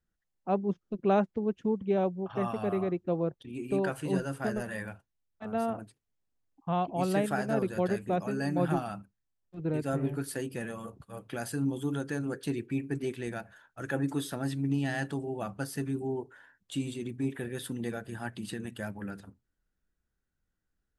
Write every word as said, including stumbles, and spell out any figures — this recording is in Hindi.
अब उसका क्लास तो वो छूट गया, अब वो कैसे करेगा हाँ, रिकवर। तो ये ये तो काफी ज्यादा उसमें फायदा रहेगा। मैं हाँ, ना, समझ। हाँ इससे ऑनलाइन में फायदा ना हो जाता है रिकॉर्डेड कि क्लासेस ऑनलाइन में, मौजूद हाँ, ये तो आप रहते हैं। बिल्कुल सही कह रहे हो, क्लासेस मौजूद रहते हैं तो बच्चे रिपीट पे देख लेगा। और कभी कुछ समझ में नहीं आया तो वो वापस से भी वो चीज रिपीट करके सुन लेगा कि हाँ टीचर ने क्या बोला था।